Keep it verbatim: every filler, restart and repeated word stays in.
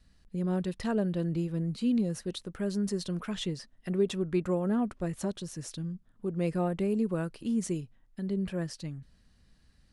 The amount of talent and even genius which the present system crushes, and which would be drawn out by such a system, would make our daily work easy and interesting.